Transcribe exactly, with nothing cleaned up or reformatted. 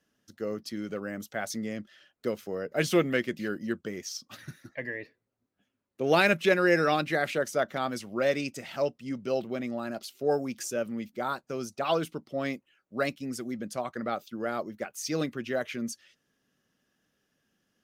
go to the Rams passing game, go for it. I just wouldn't make it your, your base. Agreed. The lineup generator on draft sharks dot com is ready to help you build winning lineups for week seven. We've got those dollars per point rankings that we've been talking about throughout. We've got ceiling projections.